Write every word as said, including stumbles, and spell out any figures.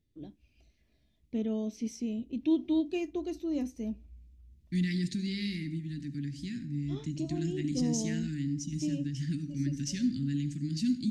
Pero sí, sí. ¿Y tú, tú, qué, tú qué estudiaste? Mira, yo estudié bibliotecología, de, ¡Ah, te titulas de licenciado en Ciencias sí, de la Documentación sí, sí, sí. o de la Información, y